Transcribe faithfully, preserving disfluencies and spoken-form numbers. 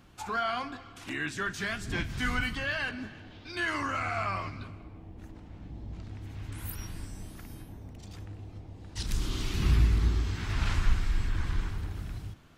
Round, here's your chance to do it again. New round.